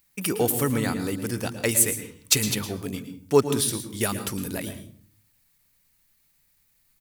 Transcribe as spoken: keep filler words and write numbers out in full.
ꯑꯩꯒꯤ ꯑꯣꯐꯔ ꯃꯌꯥꯝ ꯂꯩꯕꯗꯨꯗ ꯑꯩꯁꯦ ꯆꯦꯟꯖꯍꯧꯕꯅꯤ ꯄꯣꯠꯇꯨꯁꯨ ꯌꯥꯝ ꯊꯨꯅ ꯂꯥꯛꯏ